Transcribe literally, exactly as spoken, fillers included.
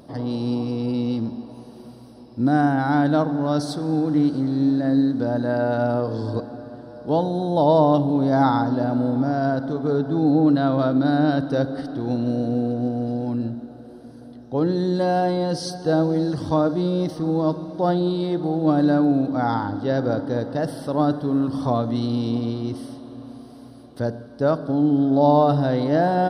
ما على الرسول إلا البلاغ والله يعلم ما تبدون وما تكتمون قل لا يستوي الخبيث والطيب ولو أعجبك كثرة الخبيث فاتقوا الله يا